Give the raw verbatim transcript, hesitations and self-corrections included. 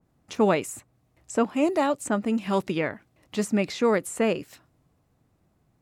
choice. So hand out something healthier. Just make sure it's safe.